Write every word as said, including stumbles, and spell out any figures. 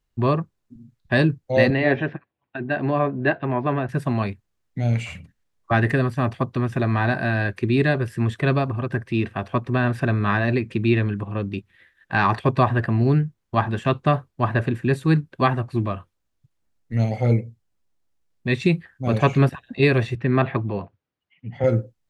بار. حلو، اه. لان هي شايفه ده مع- ده معظمها اساسا ميه. ماشي. بعد كده مثلا هتحط مثلا معلقه كبيره، بس المشكله بقى بهاراتها كتير، فهتحط بقى مثلا معلقه كبيره من البهارات دي. آه، هتحط واحده كمون، واحده شطه، واحده فلفل اسود، واحده كزبره. ما حلو. ماشي. وتحط ماشي. مثلا ايه رشتين ملح كبار. حلو.